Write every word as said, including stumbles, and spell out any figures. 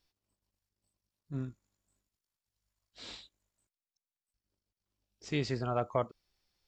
Mm. Sì, sì, sono d'accordo.